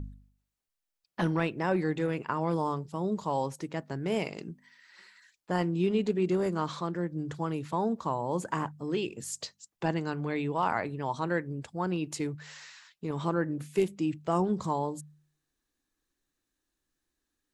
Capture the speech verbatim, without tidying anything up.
and right now you're doing hour-long phone calls to get them in, then you need to be doing one hundred twenty phone calls at least, depending on where you are, you know, one hundred twenty to, you know, one hundred fifty phone calls